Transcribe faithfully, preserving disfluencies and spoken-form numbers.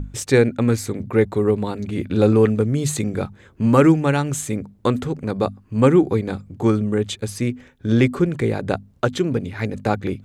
Eastern ꯑꯃꯁꯨꯡ Greco ꯔꯣꯃꯥꯟꯒꯤ ꯂꯂꯣꯟꯕ ꯃꯤꯁꯤꯡꯒ ꯃꯔꯨ ꯃꯔꯥꯡꯁꯤꯡ ꯑꯣꯟꯊꯣꯛꯅꯕ ꯃꯔꯨꯑꯣꯏꯅ ꯒꯨꯜ ꯃꯤꯔꯆ ꯑꯁꯤ ꯂꯤꯈꯨꯟ ꯀꯌꯥꯗ ꯑꯆꯨꯝꯕꯅꯤ ꯍꯥꯏꯅ ꯇꯥꯛꯂꯤ꯫